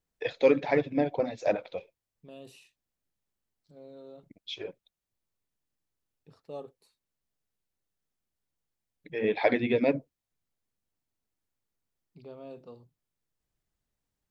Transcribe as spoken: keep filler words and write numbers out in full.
اختار انت حاجة في دماغك وانا هسألك. طيب ماشي. آه ماشي. اخترت. إيه، الحاجة دي جماد؟ جماد اه.